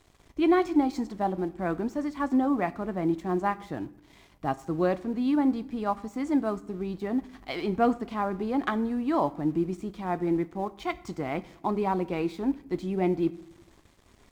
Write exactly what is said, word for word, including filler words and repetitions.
The United Nations Development Programme says it has no record of any transaction. That's the word from the U N D P offices in both the region, in both the Caribbean and New York, when B B C Caribbean Report checked today on the allegation that U N D P